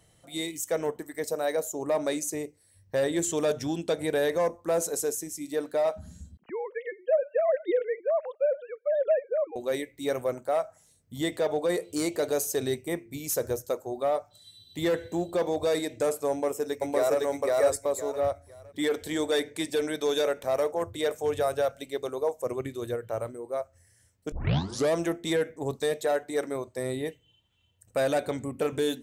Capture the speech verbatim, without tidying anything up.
ये इसका नोटिफिकेशन आएगा सोलह मई से है, ये सोलह जून तक ये रहेगा। और प्लस एसएससी सीजीएल का होगा ये टीयर वन का, ये कब होगा, ये एक अगस्त से लेके बीस अगस्त तक होगा। टीयर टू कब होगा, ये दस नवंबर से लेकर ग्यारह नवंबर के आसपास होगा। टीयर थ्री होगा इक्कीस जनवरी दो हजार अठारह को। टीयर फोर जहां जहां एप्लीकेबल होगा वो फरवरी दो हजार अठारह में होगा। तो एग्जाम जो टीयर होते हैं चार टीयर में होते हैं। ये पहला कंप्यूटर बेस्ड